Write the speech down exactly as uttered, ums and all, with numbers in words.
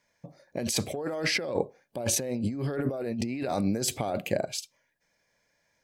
and support our show by saying you heard about Indeed on this podcast.